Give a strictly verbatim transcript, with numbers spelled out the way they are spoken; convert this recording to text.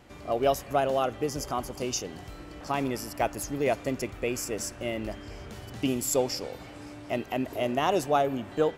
Uh, we also provide a lot of business consultation. Climbing has got this really authentic basis in being social. And, and, and that is why we built